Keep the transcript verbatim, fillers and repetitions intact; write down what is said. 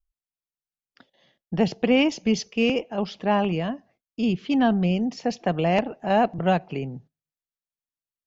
Després visqué a Austràlia i, finalment, s'ha establert a Brooklyn.